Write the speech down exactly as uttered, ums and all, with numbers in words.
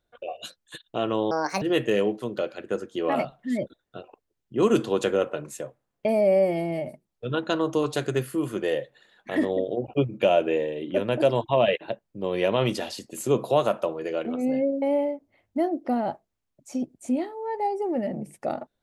あの、あ、は初めてオープンカー借りたときい、は、はい。あの夜到着だったんですよ。ええ、夜中の到着で夫婦で、あの、オープンカーで夜中のハワイの山道走ってすごい怖かった思い出があえりますね。え、なんか、ち、治安は大丈夫なんですか？